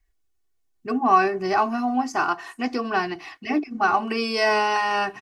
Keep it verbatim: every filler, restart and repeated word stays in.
Đúng rồi, thì ông không có sợ. Nói chung là nếu như mà ông đi à,